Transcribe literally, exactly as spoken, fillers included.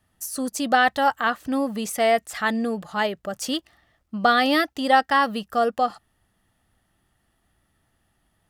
सूचीबाट आफ्नो विषय छान्नुभएपछि बायाँतिरका विकल्प